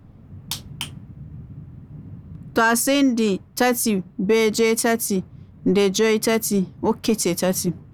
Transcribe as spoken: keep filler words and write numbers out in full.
To a sendi tati be jeetati nde joyi tati hokkete tati.